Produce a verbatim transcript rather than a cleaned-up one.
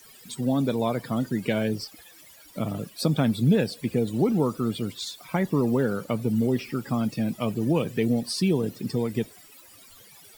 It's one that a lot of concrete guys uh, sometimes miss because woodworkers are hyper aware of the moisture content of the wood. They won't seal it until it gets